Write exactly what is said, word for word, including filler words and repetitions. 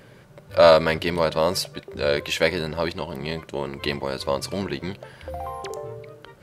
äh, mein Game Boy Advance, äh, geschweige denn habe ich noch irgendwo ein Game Boy Advance rumliegen.